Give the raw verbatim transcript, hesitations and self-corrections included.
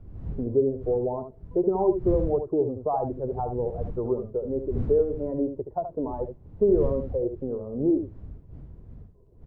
When you get in for a launch, they can always throw more tools inside because it has a little extra room. So it makes it very handy to customize to your own taste and your own needs.